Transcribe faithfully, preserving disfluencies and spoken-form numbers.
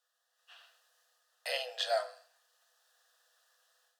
eenzaam.